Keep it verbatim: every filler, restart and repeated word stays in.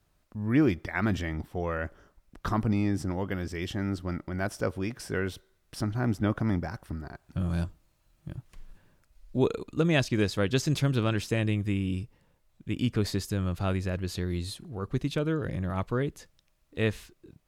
really damaging for companies and organizations. When when that stuff leaks, there's sometimes no coming back from that. Oh yeah, yeah. Well, let me ask you this, right? Just in terms of understanding the the ecosystem of how these adversaries work with each other or interoperate, if